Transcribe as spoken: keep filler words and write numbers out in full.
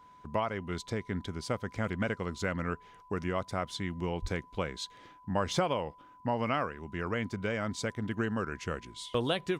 Her body was taken to the Suffolk County Medical Examiner, where the autopsy will take place. Marcello Molinari will be arraigned today on second-degree murder charges. Elective